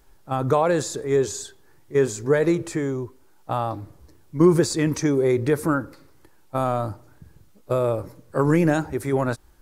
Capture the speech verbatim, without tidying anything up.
Uh, God is is is ready to um, move us into a different uh, uh, arena, if you want to.